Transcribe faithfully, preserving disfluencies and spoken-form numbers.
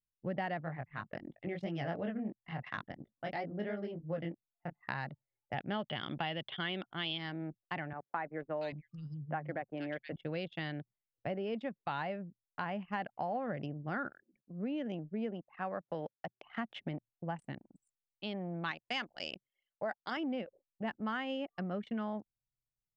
would that ever have happened? And you're saying, yeah, that wouldn't have happened. Like, I literally wouldn't have had that meltdown. By the time I am, I don't know, five years old, Doctor Becky, in your situation, by the age of five, I had already learned really, really powerful attachment lessons in my family, where I knew that my emotional